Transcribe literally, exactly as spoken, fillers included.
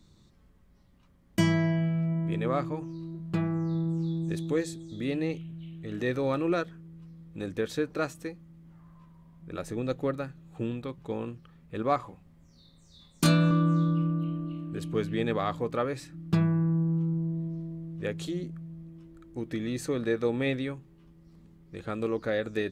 Viene bajo. Después viene el dedo anular en el tercer traste de la segunda cuerda junto con el bajo. Después viene bajo otra vez. De aquí utilizo el dedo medio dejándolo caer de